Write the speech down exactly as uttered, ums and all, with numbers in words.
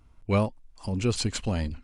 Well, I'll just explain.